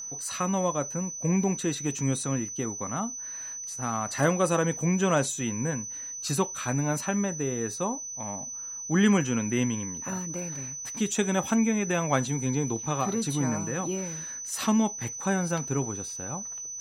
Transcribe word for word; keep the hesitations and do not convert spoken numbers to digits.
산어와 같은 공동체의식의 중요성을 일깨우거나 자연과 사람이 공존할 수 있는 지속 가능한 삶에 대해서 어, 울림을 주는 네이밍입니다. 아, 특히 최근에 환경에 대한 관심이 굉장히 높아지고 그렇죠. 있는데요. 예. 산호 백화 현상 들어보셨어요?